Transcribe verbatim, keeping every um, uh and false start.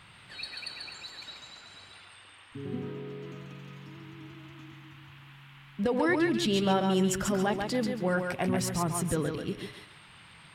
The word Ujima means collective work and responsibility.